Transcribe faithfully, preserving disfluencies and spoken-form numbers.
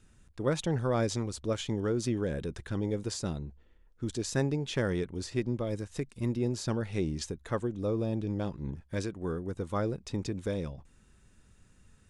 The western horizon was blushing rosy red at the coming of the sun, whose descending chariot was hidden by the thick Indian summer haze that covered lowland and mountain, as it were, with a violet-tinted veil.